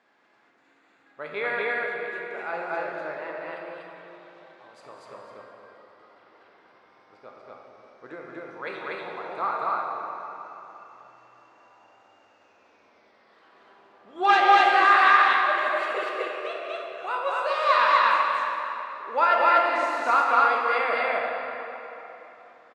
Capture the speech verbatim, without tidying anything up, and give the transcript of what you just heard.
Right here, right here. I, I, sorry, enemy. Oh, let's go, let's go, let's go. Let's go, let's go. We're doing, we're doing great, great. Oh my God, God. What was that? What was that? Why, why did it stop right there?